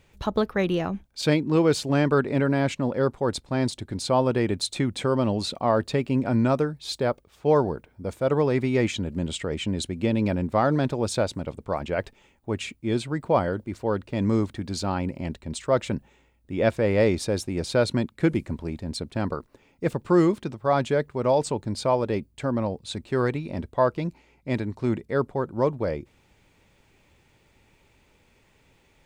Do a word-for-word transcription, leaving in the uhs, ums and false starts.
Public Radio. Saint Louis Lambert International Airport's plans to consolidate its two terminals are taking another step forward. The Federal Aviation Administration is beginning an environmental assessment of the project, which is required before it can move to design and construction. The F A A says the assessment could be complete in September. If approved, the project would also consolidate terminal security and parking and include airport roadway.